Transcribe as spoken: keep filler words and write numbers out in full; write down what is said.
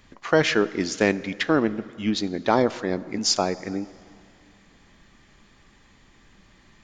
Pressure is then determined using a diaphragm inside an